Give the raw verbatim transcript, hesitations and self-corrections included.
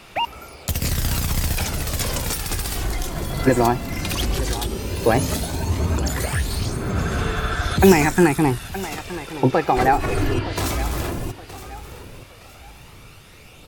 เรียบร้อยสวยข้างในครับข้างในข้างในผมเปิดกล่องมาแล้ว